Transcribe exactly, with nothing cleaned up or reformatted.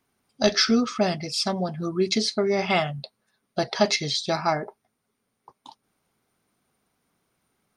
A true friend is someone who reaches for your hand, but touches your heart.